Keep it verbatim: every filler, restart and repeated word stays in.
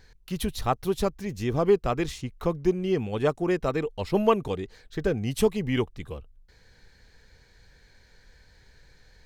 কিছু ছাত্রছাত্রী যেভাবে তাদের শিক্ষকদের নিয়ে মজা করে তাদের অসম্মান করে সেটা নিছকই বিরক্তিকর।